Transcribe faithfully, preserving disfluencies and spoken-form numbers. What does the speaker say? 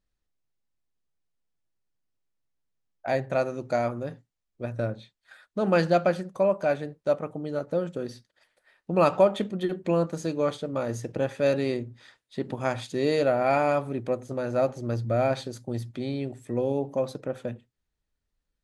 A entrada do carro, né? Verdade. Não, mas dá pra gente colocar, a gente dá pra combinar até os dois. Vamos lá, qual tipo de planta você gosta mais? Você prefere tipo rasteira, árvore, plantas mais altas, mais baixas, com espinho, flor? Qual você prefere?